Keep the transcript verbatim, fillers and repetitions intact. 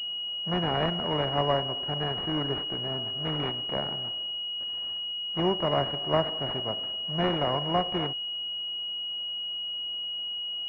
Minä en ole havainnut hänen syyllistyneen mihinkään. Juutalaiset vastasivat, meillä on laki